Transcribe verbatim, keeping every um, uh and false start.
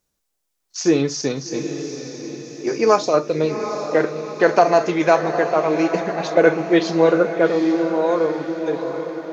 Sim, sim, sim. E e lá está, também quero quero estar na atividade, não quero estar ali à espera que o peixe morda, ficar ali uma hora ou o que seja, não é?